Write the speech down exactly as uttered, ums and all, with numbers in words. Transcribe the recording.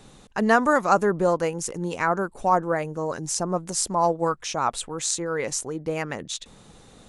A number of other buildings in the outer quadrangle and some of the small workshops were seriously damaged.